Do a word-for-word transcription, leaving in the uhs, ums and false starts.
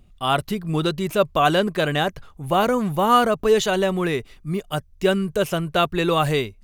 आर्थिक मुदतीचं पालन करण्यात वारंवार अपयश आल्यामुळे मी अत्यंत संतापलेलो आहे.